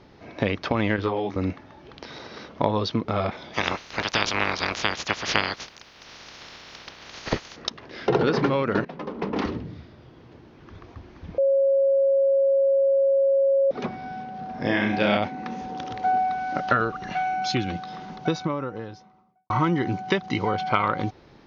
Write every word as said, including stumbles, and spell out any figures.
hey, twenty years old and all those, uh, you know, one hundred thousand miles on, so it's stuff for facts. So this motor and, uh, or, excuse me, this motor is one hundred fifty horsepower and